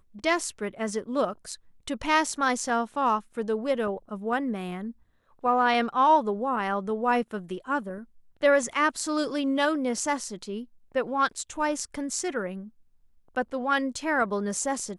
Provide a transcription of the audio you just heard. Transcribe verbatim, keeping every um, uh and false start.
desperate as it looks, to pass myself off for the widow of one man, while I am all the while the wife of the other, there is absolutely no necessity that wants twice considering, but the one terrible necessity